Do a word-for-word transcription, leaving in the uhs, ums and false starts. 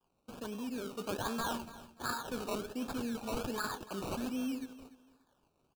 Video propaganda, Daten und Entwicklung heute nach M P D